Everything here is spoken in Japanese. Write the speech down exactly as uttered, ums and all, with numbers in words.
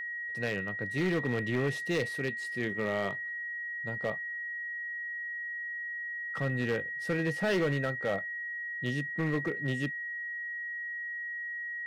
ってないの。なんか重力も利用してストレッチしてるから、なんか、感じる。それで最後になんか、にじゅっぷんごく、にじゅっ